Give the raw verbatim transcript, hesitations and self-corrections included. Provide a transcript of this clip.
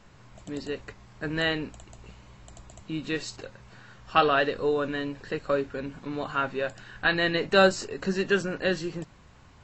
music, and then you just highlight it all and then click open and what have you, and then it does, because it doesn't, as you can